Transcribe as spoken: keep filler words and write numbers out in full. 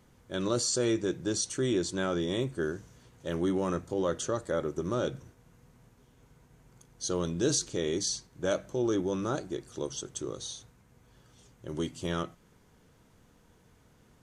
And let's say that this tree is now the anchor and we want to pull our truck out of the mud. So in this case, that pulley will not get closer to us. And we count